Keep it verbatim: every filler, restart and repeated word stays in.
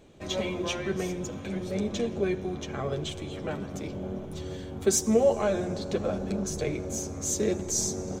Change remains a major global challenge for humanity. For small island developing states, S I Ds